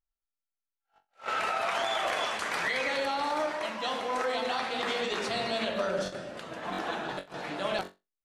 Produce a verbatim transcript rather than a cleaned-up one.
Here they are, and don't worry, I'm not going to give you the ten minute version. You don't have